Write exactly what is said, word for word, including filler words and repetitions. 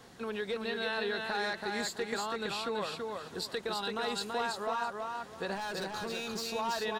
When you're getting in and out of your kayak, you stick it on the shore. You stick it on a nice flat rock that has a clean slide in it.